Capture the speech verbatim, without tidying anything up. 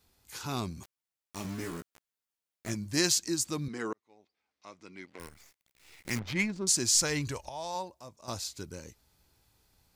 come a miracle. And this is the miracle of the new birth. And Jesus is saying to all of us today,